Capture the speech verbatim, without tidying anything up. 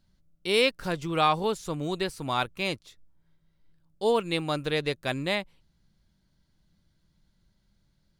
एह् खजुराहो समूह् दे स्मारकें च होरनें मंदरें दे कन्नै